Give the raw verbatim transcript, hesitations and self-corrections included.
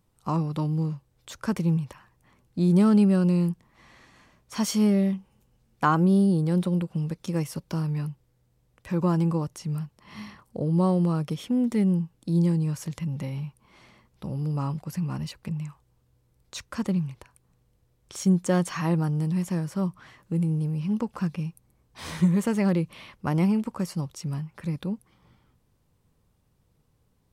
아유, 너무 축하드립니다. 이 년이면은 사실 남이 이 년 정도 공백기가 있었다 하면 별거 아닌 것 같지만 어마어마하게 힘든 이 년이었을 텐데 너무 마음고생 많으셨겠네요. 축하드립니다. 진짜 잘 맞는 회사여서 은희님이 행복하게 회사 생활이 마냥 행복할 순 없지만 그래도